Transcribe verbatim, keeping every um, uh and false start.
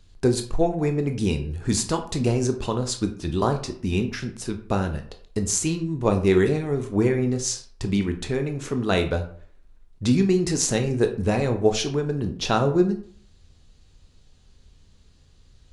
Those poor women again, who stopped to gaze upon us with delight at the entrance of Barnet, and seemed by their air of weariness to be returning from labour, do you mean to say that they are washerwomen and charwomen?